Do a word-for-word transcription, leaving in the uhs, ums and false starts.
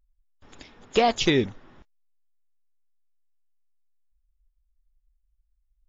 Catch him!